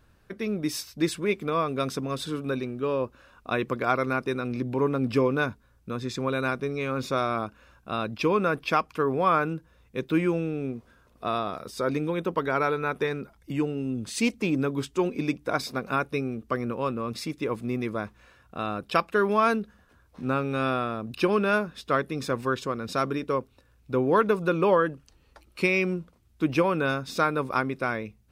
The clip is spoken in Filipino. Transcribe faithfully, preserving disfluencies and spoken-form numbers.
This, this week, no, hanggang sa mga susunod na linggo, ay pag-aaral natin ang libro ng Jonah. No, sisimulan natin ngayon sa uh, Jonah chapter one. Ito yung, uh, sa linggong ito, pag-aaralan natin yung city na gustong iligtas ng ating Panginoon, no, ang city of Nineveh. Uh, chapter one ng uh, Jonah, starting sa verse one. Ang sabi dito, "The word of the Lord came to Jonah, son of Amittai,